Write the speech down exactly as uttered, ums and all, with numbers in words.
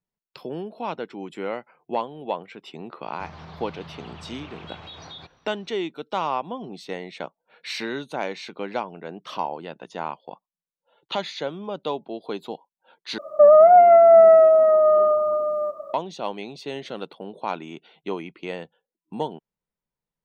童话的主角往往是挺可爱或者挺机灵的，但这个大梦先生实在是个让人讨厌的家伙。他什么都不会做，只王晓明先生的童话里有一篇梦。